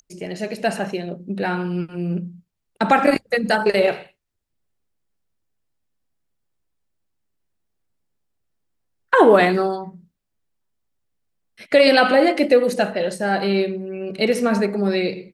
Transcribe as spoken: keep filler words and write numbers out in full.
Cristian? O sea, ¿qué estás haciendo? En plan, aparte de intentar leer. Ah, bueno. Claro, ¿y en la playa qué te gusta hacer? O sea, em, ¿eres más de como de